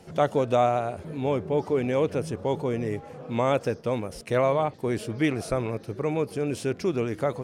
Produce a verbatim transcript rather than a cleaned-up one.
Tako da moj pokojni otac i pokojni Mate Tomas Kelava, koji su bili sa mnom na toj promociji, oni se čudili kako